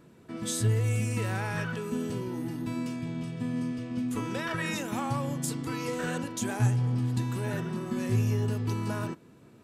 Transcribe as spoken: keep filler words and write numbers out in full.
Say I do. From Mary Hall to Brianna Drive to Grand Marais and up the mountain.